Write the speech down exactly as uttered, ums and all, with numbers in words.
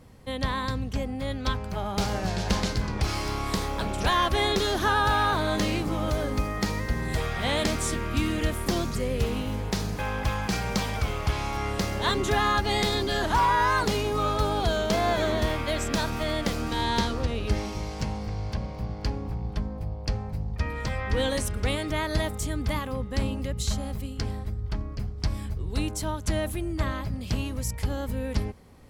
And I'm getting in my car. I'm driving to Hollywood, and it's a beautiful day. I'm driving to Hollywood, there's nothing in my way. Well, his granddad left him that old banged up Chevy. We talked every night and he was covered in